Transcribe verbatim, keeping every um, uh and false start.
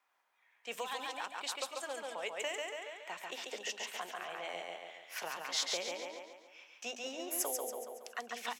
Die Woche nicht abgesprochen, sondern heute darf ich dem Stefan eine Frage stellen, die ihn so an die